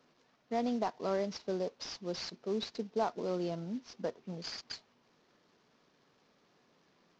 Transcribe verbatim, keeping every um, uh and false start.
Running back Lawrence Phillips was supposed to block Williams but missed.